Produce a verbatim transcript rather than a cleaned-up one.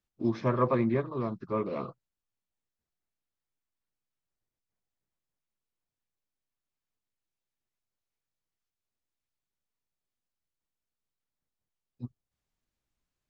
Usar ropa de invierno durante todo el verano.